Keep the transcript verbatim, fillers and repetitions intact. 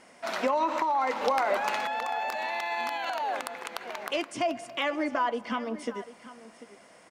Your hard work. It takes everybody coming to the